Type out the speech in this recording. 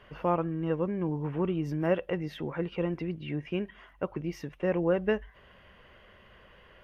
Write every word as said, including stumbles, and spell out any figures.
ḍfar-nniḍen n ugbur yezmer ad isewḥel kra n tvidyutin akked yisebtar web.